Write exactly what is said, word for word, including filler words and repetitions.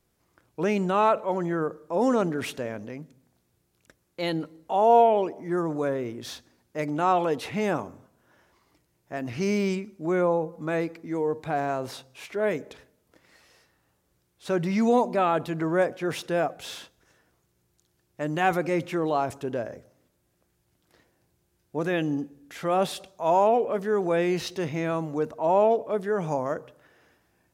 Lean not on your own understanding. In all your ways acknowledge Him, and He will make your paths straight. So do you want God to direct your steps and navigate your life today? Well, then trust all of your ways to Him with all of your heart,